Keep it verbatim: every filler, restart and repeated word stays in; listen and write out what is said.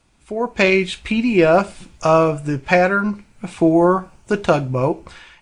four page P D F of the pattern for the tugboat.